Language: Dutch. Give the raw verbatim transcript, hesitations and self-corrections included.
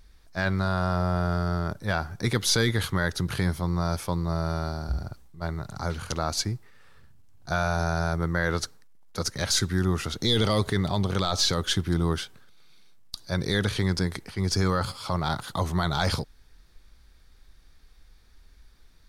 En uh, ja, ik heb zeker gemerkt in het begin van, uh, van uh, mijn huidige relatie. Uh, met Mary dat, dat ik echt super jaloers was. Eerder ook in andere relaties ook super jaloers. En eerder ging het, ging het heel erg gewoon over mijn eigen